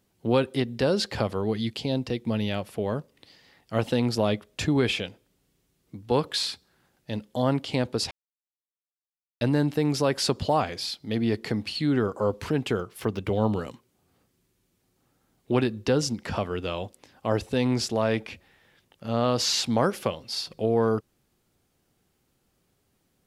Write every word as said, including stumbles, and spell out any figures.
What it does cover, what you can take money out for, are things like tuition, books, and on-campus, and then things like supplies, maybe a computer or a printer for the dorm room. What it doesn't cover, though, are things like uh, smartphones or